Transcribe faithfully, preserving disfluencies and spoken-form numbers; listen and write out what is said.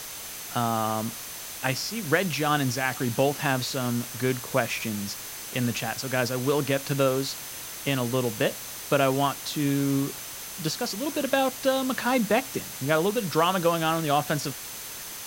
Um, I see Red John and Zachary both have some good questions in the chat. So, guys, I will get to those in a little bit, but I want to discuss a little bit about uh, Mekhi Becton. We got a little bit of drama going on on the offensive